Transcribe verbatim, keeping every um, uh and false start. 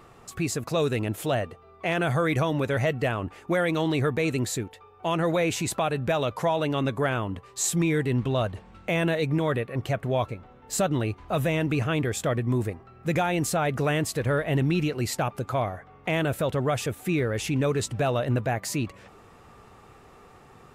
piece of clothing and fled. Anna hurried home with her head down, wearing only her bathing suit. On her way, she spotted Bella crawling on the ground, smeared in blood. Anna ignored it and kept walking. Suddenly, a van behind her started moving. The guy inside glanced at her and immediately stopped the car. Anna felt a rush of fear as she noticed Bella in the back seat.